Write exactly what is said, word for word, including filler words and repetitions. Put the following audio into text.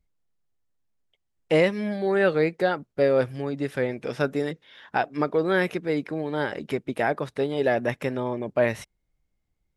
Es muy rica, pero es muy diferente. O sea, tiene. Ah, me acuerdo una vez que pedí como una que picaba costeña y la verdad es que no, no parecía.